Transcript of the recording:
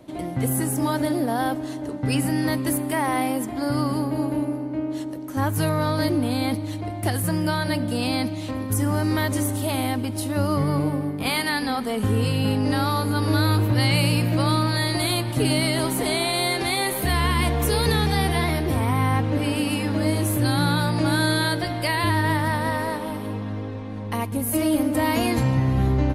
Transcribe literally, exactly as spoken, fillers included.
And this is more than love, the reason that the sky is blue. The clouds are rolling in because I'm gone again, and to him I just can't be true. And I know that he knows I'm unfaithful, and it kills him inside to know that I am happy with some other guy. I can see him dying.